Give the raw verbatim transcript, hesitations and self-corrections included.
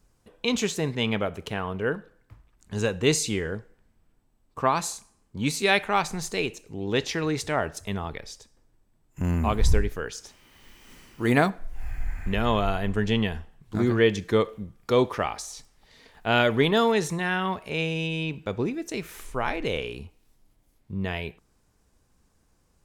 Interesting thing about the calendar is that this year, cross U C I Cross in the States literally starts in August. Mm. August thirty-first. Reno? No, uh, in Virginia. Blue okay. Ridge Go, Go Cross. Uh, Reno is now a, I believe it's a Friday night.